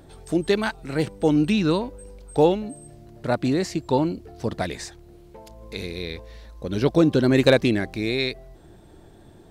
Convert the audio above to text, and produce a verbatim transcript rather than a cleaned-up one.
Fue un tema respondido con rapidez y con fortaleza. Eh, cuando yo cuento en América Latina que